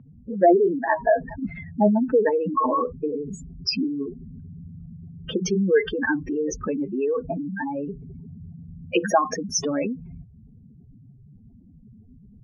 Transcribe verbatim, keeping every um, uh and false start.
writing method. My monthly writing goal is to continue working on Thea's point of view in my Exalted story.